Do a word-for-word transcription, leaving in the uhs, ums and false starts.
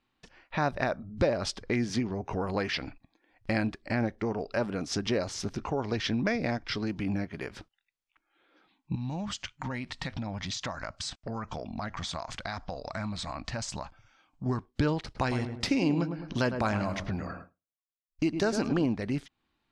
have at best a zero correlation, and anecdotal evidence suggests that the correlation may actually be negative. Most great technology startups, Oracle, Microsoft, Apple, Amazon, Tesla, were built by a team led by an entrepreneur. It doesn't mean that if